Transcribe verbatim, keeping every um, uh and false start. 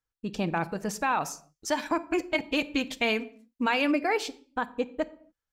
he came back with a spouse. So he became my immigration client.